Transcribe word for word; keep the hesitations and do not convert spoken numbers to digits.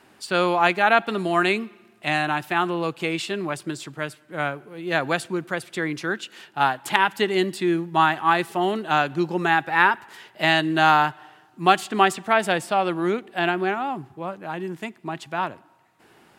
So I got up in the morning and I found the location, Westminster Pres- uh, yeah, Westwood Presbyterian Church, uh, tapped it into my iPhone, uh, Google Map app, and uh, much to my surprise, I saw the route, and I went, oh, well, I didn't think much about it.